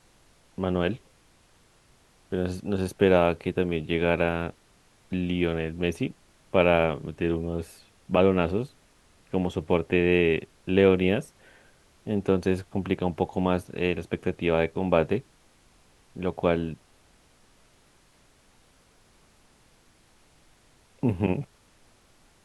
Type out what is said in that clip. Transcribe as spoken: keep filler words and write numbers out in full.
Manuel, pero nos, nos esperaba que también llegara Lionel Messi para meter unos balonazos como soporte de Leonidas. Entonces complica un poco más eh, la expectativa de combate, lo cual ujú,